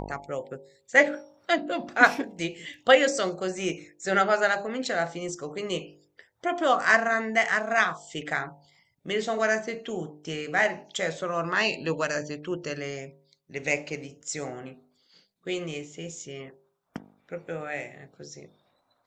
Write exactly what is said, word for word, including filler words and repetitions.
fatta proprio. Sai quando parti? Poi io sono così, se una cosa la comincio la finisco, quindi proprio arrande- arraffica. Me li sono guardate tutti, vari- cioè sono ormai le ho guardate tutte le, le vecchie edizioni. Quindi sì, sì, proprio è così.